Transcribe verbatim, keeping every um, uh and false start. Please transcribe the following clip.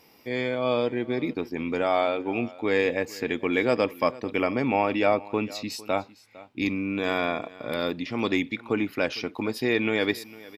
che ho reperito sembra comunque essere collegato al fatto che la memoria consista in, eh, eh, diciamo, dei piccoli flash, è come se noi avessimo